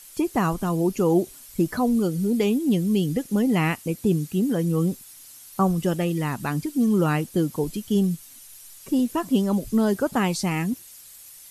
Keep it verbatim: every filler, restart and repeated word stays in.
chế tạo tàu vũ trụ thì không ngừng hướng đến những miền đất mới lạ để tìm kiếm lợi nhuận. Ông cho đây là bản chất nhân loại từ cổ chí kim. Khi phát hiện ở một nơi có tài sản,